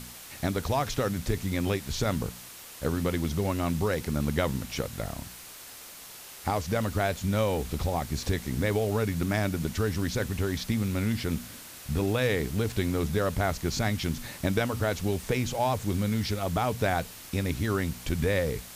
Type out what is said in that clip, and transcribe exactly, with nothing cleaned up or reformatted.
And the clock started ticking in late December. Everybody was going on break, and then the government shut down. House Democrats know the clock is ticking. They've already demanded that Treasury Secretary Steven Mnuchin delay lifting those Deripaska sanctions, and Democrats will face off with Mnuchin about that in a hearing today.